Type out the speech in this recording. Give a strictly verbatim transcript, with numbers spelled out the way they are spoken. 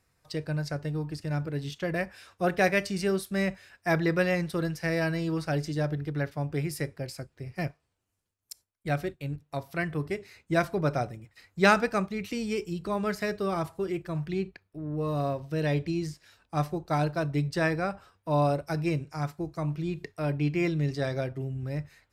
Check करना चाहते हैं कि वो किसके नाम पे रजिस्टर्ड है और क्या क्या चीज़ें उसमें अवेलेबल है, इंश्योरेंस है या नहीं, वो सारी चीज़ें आप इनके प्लेटफॉर्म पे ही चेक कर सकते हैं या फिर इन अपफ्रंट होके ये आपको बता देंगे। यहाँ पे कम्प्लीटली ये ई कॉमर्स है तो आपको एक कंप्लीट वेराइटीज़ आपको कार का दिख जाएगा और अगेन आपको कंप्लीट डिटेल मिल जाएगा रूम में